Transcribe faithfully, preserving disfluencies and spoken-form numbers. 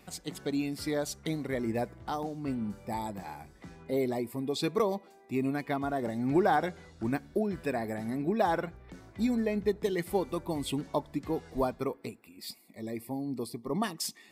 experiencias en realidad aumentada. El iPhone doce Pro tiene una cámara gran angular, una ultra gran angular y un lente telefoto con zoom óptico cuatro equis. El iPhone doce Pro Max